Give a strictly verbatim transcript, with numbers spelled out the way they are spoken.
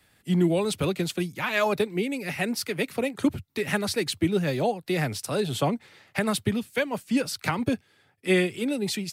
i New Orleans Pelicans, fordi jeg er jo af den mening, at han skal væk fra den klub. Det, han har slet ikke spillet her i år. Det er hans tredje sæson. Han har spillet femogfirs kampe øh, indledningsvis.